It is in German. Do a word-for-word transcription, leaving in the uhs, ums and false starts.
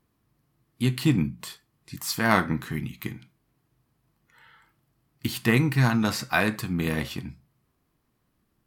Ihr Kind, die Zwergenkönigin. Ich denke an das alte Märchen.